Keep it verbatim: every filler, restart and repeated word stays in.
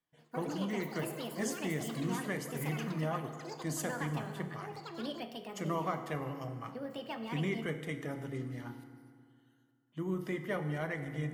ပုဂ္ဂလိအတွက် เอส พี เอส Newsflash သတင်းထူးများကိုတင်ဆက်ပေးမှာဖြစ်ပါတယ်ကျွန်တော်က Terror အောင်ပါဒီနေ့အတွက်ထိတ်တန့်သတင်းများလူအသေးပြောက်များတဲ့ငလျင်